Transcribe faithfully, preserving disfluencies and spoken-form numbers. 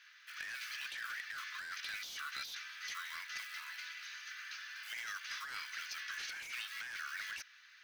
and military aircraft in service throughout the world. We are proud of the professional manner in which